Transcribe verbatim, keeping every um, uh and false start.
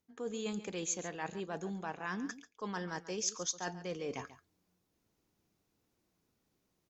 podien créixer a la riba d'un barranc com al mateix costat de l'era.